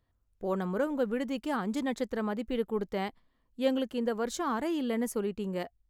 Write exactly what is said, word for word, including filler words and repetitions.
போன முறை உங்க விடுதிக்கு அஞ்சு நட்சத்திர மதிப்பீடு குடுத்தேன், எங்களுக்கு இந்த வருஷம் அறை இல்லன்னு சொல்லிட்டீங்க.